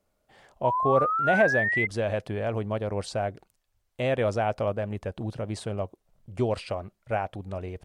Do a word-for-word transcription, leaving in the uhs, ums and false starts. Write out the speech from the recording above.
akkor nehezen képzelhető el, hogy Magyarország erre az általad említett útra viszonylag gyorsan rá tudna lépni.